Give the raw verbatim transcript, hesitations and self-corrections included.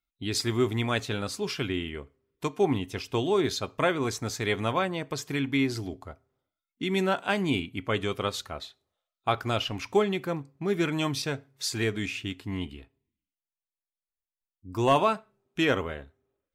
Если вы внимательно слушали ее, то помните, что Лоис отправилась на соревнования по стрельбе из лука. Именно о ней и пойдет рассказ. А к нашим школьникам мы вернемся в следующей книге. Глава первая.